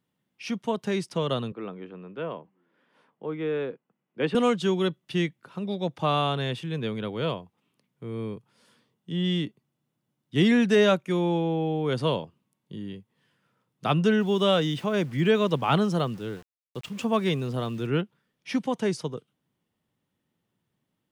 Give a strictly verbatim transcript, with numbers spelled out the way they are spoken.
슈퍼 테이스터라는 글 남겨주셨는데요. 어 이게 내셔널 지오그래픽 한국어판에 실린 내용이라고요. 그 이 예일 대학교에서 이 남들보다 이 혀에 미뢰가 더 많은 사람들, 더 촘촘하게 있는 사람들을 슈퍼 테이스터들